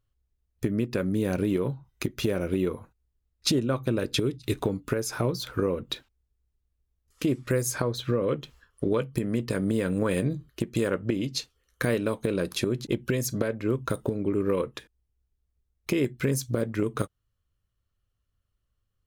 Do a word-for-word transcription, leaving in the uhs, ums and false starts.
pi mita mia aryo ki pyeraryo, ci iloke lacuc i kom Press House Road. Ki Press House Road, wot pi mita mia ang'wen ki pyerabic ka iloke lacuc i Prince Badru Kakungulu Road. Ki Prince Badru Kakungulu